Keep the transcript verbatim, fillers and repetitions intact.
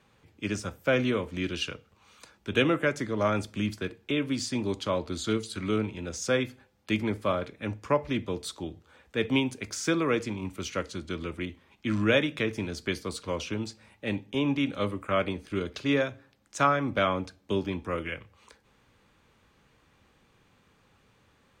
It is a failure of leadership. The Democratic Alliance believes that every single child deserves to learn in a safe, dignified, and properly built school. That means accelerating infrastructure delivery, eradicating asbestos classrooms, and ending overcrowding through a clear, time-bound building program.